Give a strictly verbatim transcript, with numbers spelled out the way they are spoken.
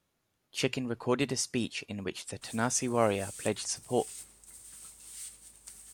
Chicken recorded a speech in which the Tanasi Warrior pledged support.